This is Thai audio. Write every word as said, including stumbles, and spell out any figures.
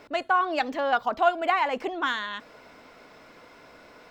ไม่ต้องอย่างเธอขอโทษไม่ได้อะไรขึ้นมา